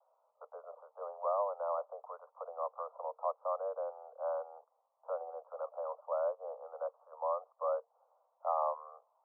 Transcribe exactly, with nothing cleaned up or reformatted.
the business is doing well, and now I think we're just putting our personal touch on it and, and turning it into an Imperial flag in, in the next few months. But um,